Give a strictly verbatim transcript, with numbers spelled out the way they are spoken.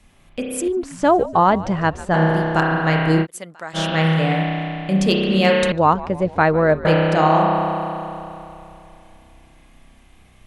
It seems so odd to have somebody button my boots and brush my hair and take me out to walk as if I were a big doll.